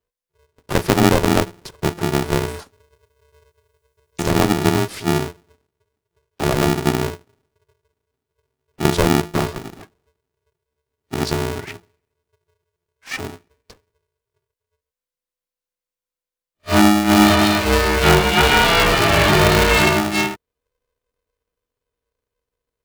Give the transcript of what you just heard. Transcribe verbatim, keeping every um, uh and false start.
préférant leurs notes au plus ouvert. La langue de l'infini, à la langue des mots. Les hommes parlent, les anges chantent.